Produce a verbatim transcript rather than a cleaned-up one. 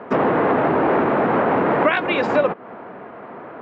Gravity is still a